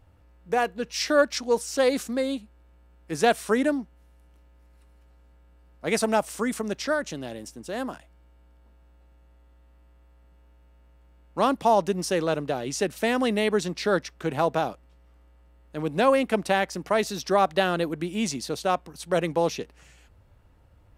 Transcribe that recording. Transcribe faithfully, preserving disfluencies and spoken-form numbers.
that the church will save me, is that freedom? I guess I'm not free from the church in that instance, am I? Ron Paul didn't say let him die. He said family, neighbors, and church could help out. And with no income tax and prices drop down, it would be easy, so stop spreading bullshit.